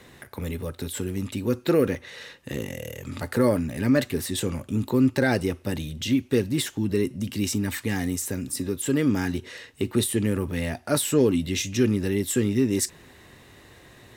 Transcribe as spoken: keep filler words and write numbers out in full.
Come riporta il Sole ventiquattro Ore, eh, Macron e la Merkel si sono incontrati a Parigi per discutere di crisi in Afghanistan, situazione in Mali e questione europea, a soli dieci giorni dalle elezioni tedesche.